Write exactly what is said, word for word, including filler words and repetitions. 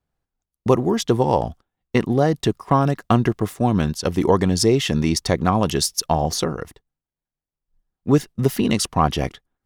But worst of all, it led to chronic underperformance of the organization these technologists all served. With the Phoenix Project,